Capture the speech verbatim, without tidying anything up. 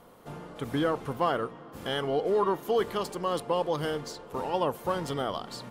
to be our provider, and will order fully customized bobbleheads for all our friends and allies.